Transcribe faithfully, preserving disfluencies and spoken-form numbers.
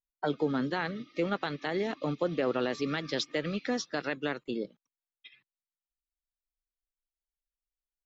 El comandant té una pantalla on pot veure les imatges tèrmiques que rep l'artiller.